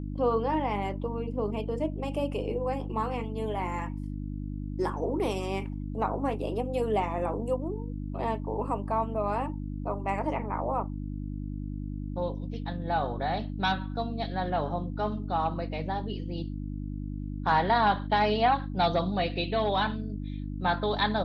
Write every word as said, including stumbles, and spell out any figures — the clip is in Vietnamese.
Thường á là tôi thường hay tôi thích mấy cái kiểu quán món ăn như là lẩu nè, lẩu mà dạng giống như là lẩu nhúng à, của Hồng Kông rồi á. Còn bà có thích ăn lẩu không? Tôi cũng thích ăn lẩu đấy, mà công nhận là lẩu Hồng Kông có mấy cái gia vị gì khá là cay á, nó giống mấy cái đồ ăn mà tôi ăn ở